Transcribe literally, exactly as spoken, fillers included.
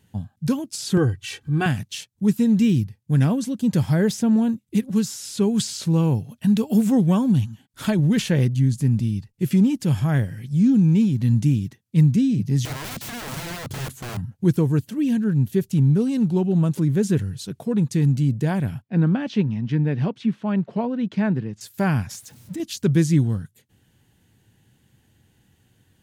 Don't search, match with Indeed. When I was looking to hire someone, it was so slow and overwhelming. I wish I had used Indeed. If you need to hire, you need Indeed. Indeed is your platform with over three hundred fifty million global monthly visitors, according to Indeed data, and a matching engine that helps you find quality candidates fast. Ditch the busy work.